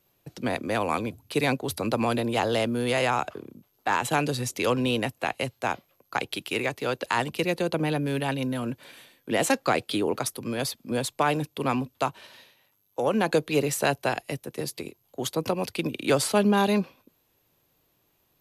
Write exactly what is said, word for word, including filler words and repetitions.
Että me, me ollaan niin kirjan kustantamoiden jälleenmyyjä ja pääsääntöisesti on niin, että, että kaikki kirjat, joita, äänikirjat, joita meillä myydään, niin ne on yleensä kaikki julkaistu myös, myös painettuna, mutta on näköpiirissä, että, että tietysti kustantamotkin jossain määrin